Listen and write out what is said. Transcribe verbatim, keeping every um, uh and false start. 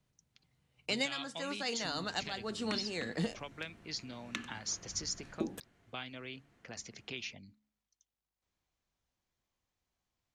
And then I'm still say no. I'm like, what you want to hear? The problem is known as statistical binary classification.